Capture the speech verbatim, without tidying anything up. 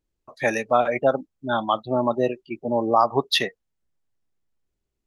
ফেলে, বা এটার আহ, মাধ্যমে আমাদের কি কোনো লাভ হচ্ছে?